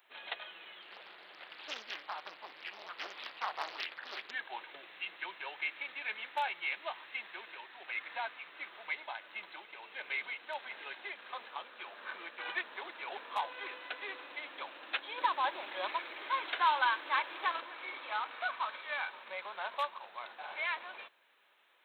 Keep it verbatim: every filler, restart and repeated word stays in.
大邓凤仪母如今下班会特约播出。金九九给天津人民拜年了！金九九祝每个家庭幸福美满，金九九愿每位消费者健康长久，喝酒认九九，好运天天有。知道保险格吗？太知道了，炸鸡下楼做鸡饼更好吃，美国南方口味。谁爱收听？